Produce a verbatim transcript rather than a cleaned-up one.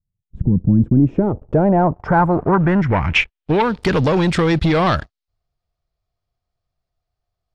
Score points when you shop, dine out, travel, or binge watch. Or get a low intro A P R.